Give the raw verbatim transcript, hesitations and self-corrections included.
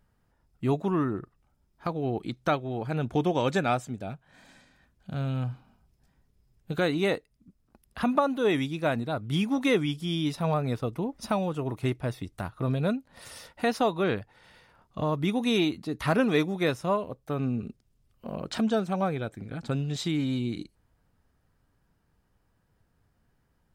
요구를 하고 있다고 하는 보도가 어제 나왔습니다. 어, 그러니까 이게 한반도의 위기가 아니라 미국의 위기 상황에서도 상호적으로 개입할 수 있다. 그러면은 해석을 어, 미국이 이제 다른 외국에서 어떤 어, 참전 상황이라든가 전시